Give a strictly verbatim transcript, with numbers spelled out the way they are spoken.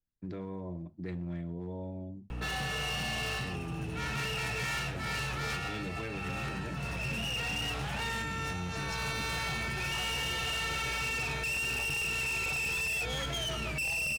viendo de nuevo el, de los juegos, ¿sí me entiendes?